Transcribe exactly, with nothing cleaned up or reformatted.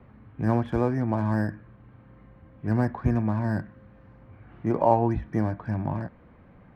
You know how much I love you in my heart. You're my queen of my heart. You'll always be my queen of my heart.